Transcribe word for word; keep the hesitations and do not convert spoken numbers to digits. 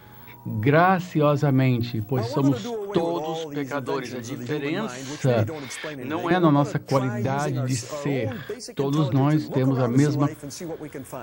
graciosamente, pois somos todos pecadores. A diferença não é na nossa qualidade de ser. Todos nós temos a mesma